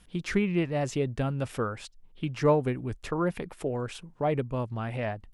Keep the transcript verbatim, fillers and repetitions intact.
He treated it as he had done the first. He drove it with terrific force right above my head.